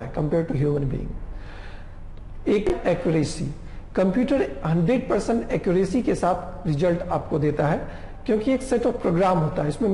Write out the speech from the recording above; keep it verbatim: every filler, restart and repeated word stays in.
compared to human being. एक accuracy, computer hundred percent accuracy के साथ रिजल्ट आपको देता है, क्योंकि एक सेट ऑफ प्रोग्राम होता है इसमें